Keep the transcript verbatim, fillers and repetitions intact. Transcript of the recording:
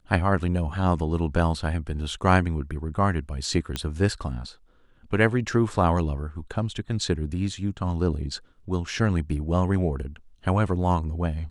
I hardly know how the little bells I have been describing would be regarded by seekers of this class, but every true flower lover who comes to consider these Utah lilies will surely be well rewarded, however long the way.